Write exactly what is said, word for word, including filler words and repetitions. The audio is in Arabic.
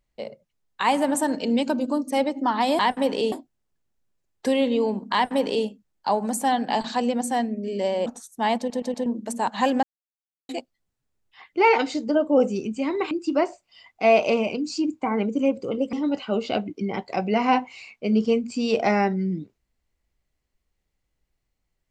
عايزه مثلا الميك اب يكون ثابت معايا، اعمل ايه طول اليوم؟ اعمل ايه؟ او مثلا اخلي مثلا ال- معايا طول طول طول طول- بس هل مثلا لا لا، مش الدرجه دي. انت اهم حاجه انت بس آه آه امشي بالتعليمات اللي هي بتقول لك، ما تحاولش قبل انك قبلها انك انت